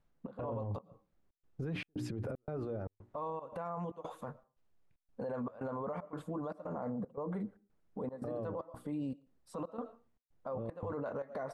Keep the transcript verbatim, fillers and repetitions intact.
مكرونه اه، بطه. زي الشيبسي بتقلقزه يعني. اه طعمه تحفه. انا لما لما بروح اكل فول مثلا عند الراجل وينزل لي اه. طبق فيه سلطه او كده، اه. اقول له لا رجع